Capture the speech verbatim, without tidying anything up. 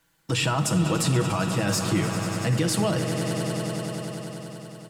The shots on What's in Your Podcast queue. And guess what?